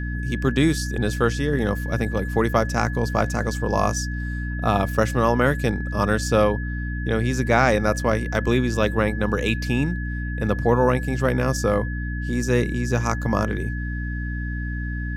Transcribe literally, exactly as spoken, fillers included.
he produced in his first year, you know, I think like forty-five tackles, five tackles for loss, uh, freshman All-American honor. So, you know, he's a guy, and that's why he, I believe he's like ranked number eighteen in the portal rankings right now. So he's a he's a hot commodity.